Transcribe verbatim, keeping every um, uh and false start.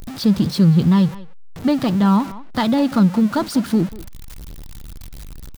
trên thị trường hiện nay. Bên cạnh đó, tại đây còn cung cấp dịch vụ